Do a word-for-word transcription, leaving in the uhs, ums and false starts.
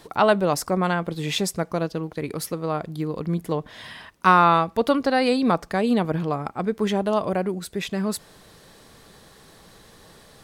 ale byla zklamaná, protože šest nakladatelů, který oslovila, dílo odmítlo. A potom teda její matka jí navrhla, aby požádala o radu úspěšného